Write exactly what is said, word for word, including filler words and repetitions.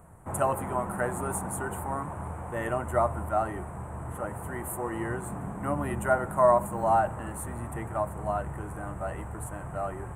You tell if you go on Craigslist and search for them, they don't drop in value for like three, four years. Normally you drive a car off the lot, and as soon as you take it off the lot, it goes down by eight percent value.